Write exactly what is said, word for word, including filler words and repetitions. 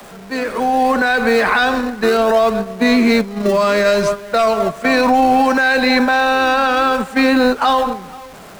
يسبحون بحمد ربهم ويستغفرون لمن في الأرض